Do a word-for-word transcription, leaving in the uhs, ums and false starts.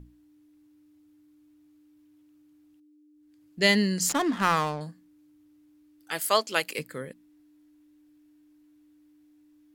Then somehow I felt like Icarus.